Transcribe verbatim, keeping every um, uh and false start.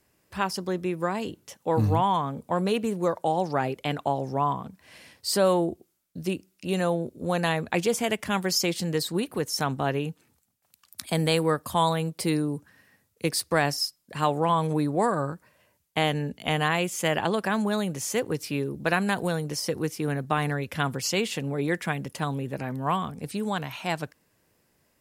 possibly be right or mm-hmm. wrong, or maybe we're all right and all wrong. So the you know when I I just had a conversation this week with somebody, and they were calling to express how wrong we were, and and I said, look, I'm willing to sit with you, but I'm not willing to sit with you in a binary conversation where you're trying to tell me that I'm wrong. If you want to have a